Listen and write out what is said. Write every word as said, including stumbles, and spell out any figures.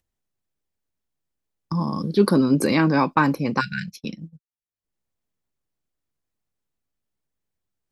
哦，就可能怎样都要半天、大半天。